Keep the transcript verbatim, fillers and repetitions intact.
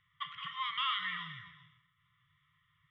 Doktor Mario!